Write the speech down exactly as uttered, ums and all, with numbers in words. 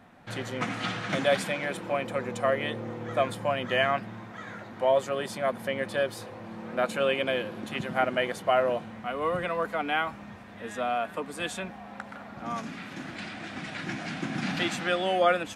Teaching index fingers pointing towards your target, thumbs pointing down, balls releasing off the fingertips. And that's really going to teach them how to make a spiral. All right, what we're going to work on now is uh, foot position. Um, feet should be a little wider than